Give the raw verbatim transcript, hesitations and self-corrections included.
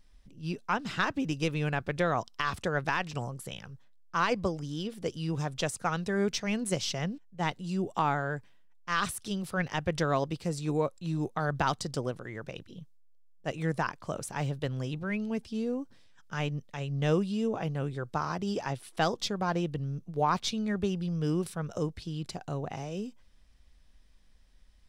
You, I'm happy to give you an epidural after a vaginal exam. I believe that you have just gone through a transition, that you are asking for an epidural because you are, you are about to deliver your baby, that you're that close. I have been laboring with you. I, I know you. I know your body. I've felt your body. I've been watching your baby move from O P to O A.